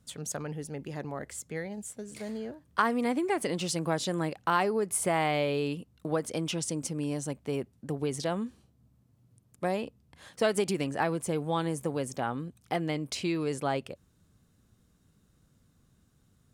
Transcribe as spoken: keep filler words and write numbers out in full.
from someone who's maybe had more experiences than you? I mean, I think that's an interesting question. Like, I would say what's interesting to me is like the the wisdom, right? So I would say two things. I would say one is the wisdom, and then two is like